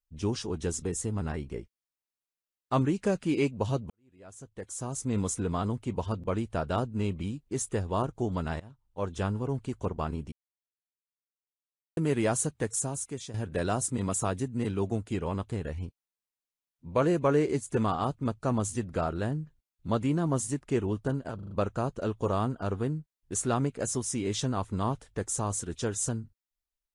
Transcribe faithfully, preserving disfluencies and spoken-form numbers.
जोश और जज्बे से मनाई गई। अमेरिका की एक बहुत बड़ी रियासत टेक्सास में मुसलमानों की बहुत बड़ी तादाद ने भी इस त्यौहार को मनाया और जानवरों की कुर्बानी दी। में रियासत टेक्सास के शहर डैलास में मसाजिद में लोगों की रौनकें रहीं। बड़े बड़े इज्तिमाआत मक्का मस्जिद गारलैंड, मदीना मस्जिद के रूल्टन अब बरकात अल Quran Arvin, Islamic association of north Texas Richardson,